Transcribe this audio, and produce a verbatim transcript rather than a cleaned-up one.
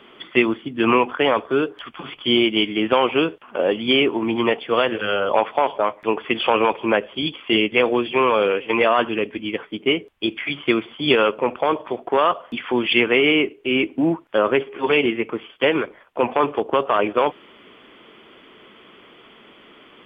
c'est aussi de montrer un peu tout, tout ce qui est les, les enjeux euh, liés au milieu naturel euh, en France. Hein. Donc c'est le changement climatique, c'est l'érosion euh, générale de la biodiversité, et puis c'est aussi euh, comprendre pourquoi il faut gérer et ou euh, restaurer les écosystèmes, comprendre pourquoi par exemple